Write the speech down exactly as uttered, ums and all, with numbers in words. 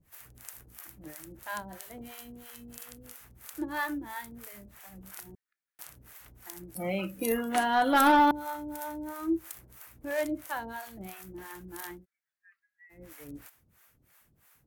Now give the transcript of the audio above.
And take you along, pretty calling my mind.